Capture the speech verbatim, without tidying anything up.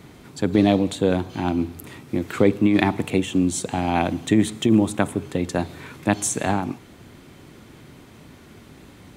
So being able to um, you know, create new applications, uh, do, do more stuff with data, that's um,